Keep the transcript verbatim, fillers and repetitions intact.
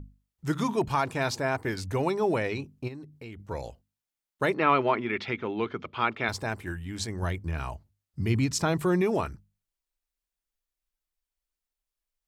The Google Podcast app is going away in April. Right now, I want you to take a look at the podcast app you're using right now. Maybe it's time for a new one.